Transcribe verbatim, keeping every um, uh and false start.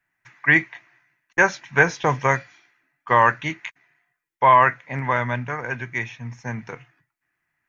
Creek, just west of the Carkeek Park Environmental Education Center.